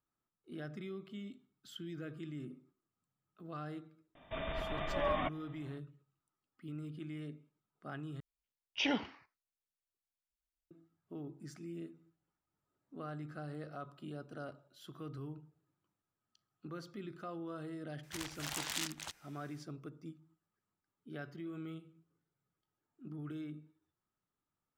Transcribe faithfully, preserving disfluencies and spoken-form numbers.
यात्रियों की सुविधा के लिए वहाँ एक स्वच्छता गृह भी है, पीने के लिए पानी है हो, इसलिए वहाँ लिखा है आपकी यात्रा सुखद हो। बस पे लिखा हुआ है राष्ट्रीय संपत्ति हमारी संपत्ति। यात्रियों में बूढ़े